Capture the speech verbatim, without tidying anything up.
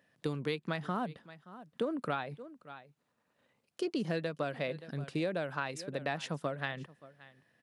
Don't break my heart. Don't cry. Kitty held up her head and cleared her eyes with a dash of her hand.